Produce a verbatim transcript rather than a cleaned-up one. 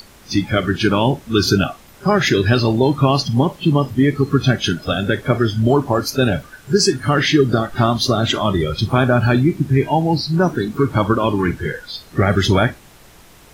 See coverage at all? Listen up. CarShield has a low-cost month-to-month vehicle protection plan that covers more parts than ever. Visit carshield.com slash audio to find out how you can pay almost nothing for covered auto repairs. Driver's Select.